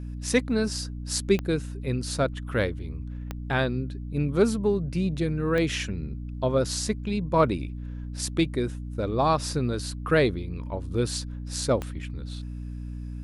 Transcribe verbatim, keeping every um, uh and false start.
Sickness speaketh in such craving, and invisible degeneration of a sickly body speaketh the larcenous craving of this selfishness.